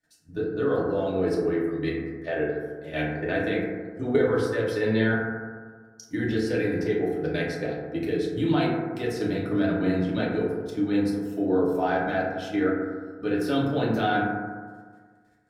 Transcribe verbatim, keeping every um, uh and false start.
th- they're a long ways away from being competitive. And, and I think whoever steps in there, you're just setting the table for the next guy, because you might get some incremental wins. You might go from two wins to four or five, Matt, this year. But at some point in time,